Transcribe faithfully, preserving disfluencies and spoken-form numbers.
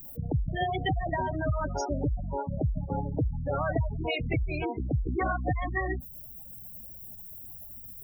de la noche, sola sin fin, yo me